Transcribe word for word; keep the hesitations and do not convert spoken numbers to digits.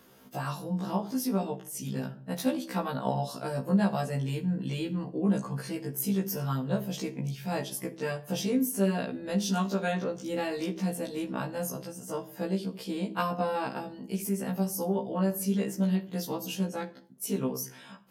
Warum braucht es überhaupt Ziele? Natürlich kann man auch äh, wunderbar sein Leben leben, ohne konkrete Ziele zu haben. Ne? Versteht mich nicht falsch. Es gibt ja verschiedenste Menschen auf der Welt und jeder lebt halt sein Leben anders und das ist auch völlig okay. Aber ähm, ich sehe es einfach so, ohne Ziele ist man halt, wie das Wort so schön sagt, ziellos.